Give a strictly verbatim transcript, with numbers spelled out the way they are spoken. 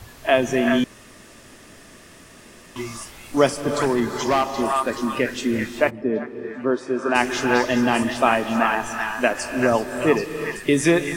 as a need respiratory droplets that can get you infected versus an actual N ninety-five mask that's well fitted? Is it